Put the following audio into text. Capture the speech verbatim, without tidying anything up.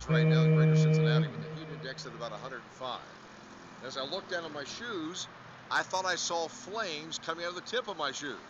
Right now in Greater Cincinnati with a heat index of about one hundred five. As I looked down at my shoes, I thought I saw flames coming out of the tip of my shoes.